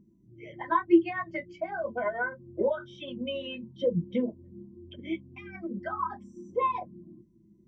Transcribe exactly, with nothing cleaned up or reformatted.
and I began to tell her what she needed to do. And God said,